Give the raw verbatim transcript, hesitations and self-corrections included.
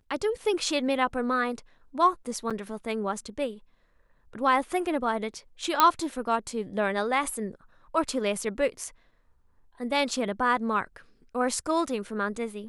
I don't think she had made up her mind what this wonderful thing was to be, but while thinking about it, she often forgot to learn a lesson or to lace her boots, and then she had a bad mark or a scolding from Aunt Izzy.